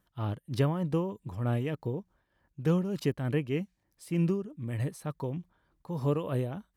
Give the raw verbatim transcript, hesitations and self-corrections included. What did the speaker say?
ᱟᱨ ᱡᱟᱣᱟᱭ ᱫᱚ ᱜᱷᱚᱲᱟᱭᱮᱭᱟ ᱠᱚ ᱫᱟᱹᱣᱲᱟᱹ ᱪᱮᱛᱟᱱ ᱨᱮᱜᱮ ᱥᱤᱸᱫᱩᱨ ᱢᱮᱲᱦᱮᱫ ᱥᱟᱠᱚᱢ ᱠᱚ ᱦᱚᱨᱚᱜ ᱟᱭᱟ ᱾